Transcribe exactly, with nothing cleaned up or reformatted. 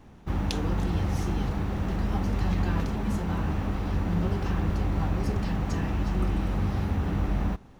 หรือว่าเบียดเสียดแล้วก็ความรู้สึกทางกายที่ไม่สบายมันก็เลยพาไปถึงความรู้สึกทางใจที่